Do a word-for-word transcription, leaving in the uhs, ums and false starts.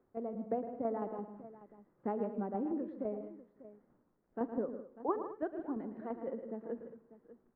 Weil er die Bestseller, das sei jetzt mal dahingestellt. Was für uns wirklich von Interesse ist, das ist